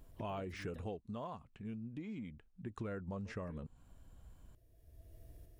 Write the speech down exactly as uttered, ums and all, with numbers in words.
I should hope not, indeed, declared Moncharmin.